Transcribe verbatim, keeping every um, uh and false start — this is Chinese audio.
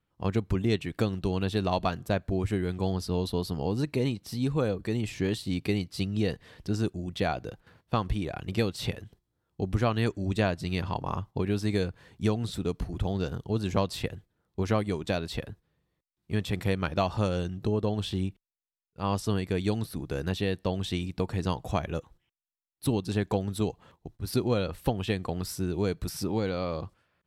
我就不列举更多那些老板在剥削员工的时候说什么我是给你机会，我给你学习，给你经验，这是无价的。放屁啦，你给我钱，我不需要那些无价的经验好吗？我就是一个庸俗的普通人，我只需要钱，我需要有价的钱，因为钱可以买到很多东西，然后身为一个庸俗的那些东西都可以让我快乐。做这些工作我不是为了奉献公司，我也不是为了